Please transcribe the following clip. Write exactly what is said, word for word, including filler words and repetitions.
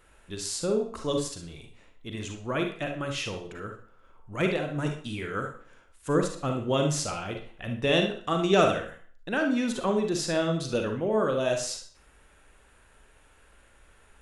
It is so close to me. It is right at my shoulder, right at my ear, first on one side and then on the other. And I'm used only to sounds that are more or less